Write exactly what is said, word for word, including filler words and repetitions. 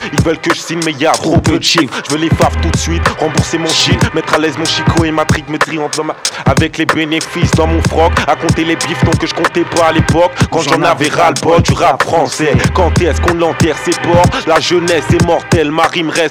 Ils veulent que je signe mais y'a trop peu de chiffres. Je veux les faves tout de suite, rembourser mon shit, mettre à l'aise mon chico et ma trique me triante dans ma... Avec les bénéfices dans mon froc, à compter les bifetons que je comptais pas à l'époque. Quand j'en avais ras le bol du rap français. Quand est-ce qu'on l'enterre c'est porcs? La jeunesse est mortelle, ma rime reste